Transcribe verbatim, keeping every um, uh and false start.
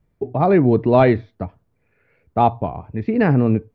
Hollywood-laista tapaa, niin siinähän on nyt